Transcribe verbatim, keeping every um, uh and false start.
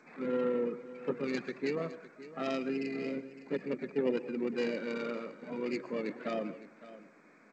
što sam i očekivao, ali tek sam očekivao da će da bude ovoliko ovih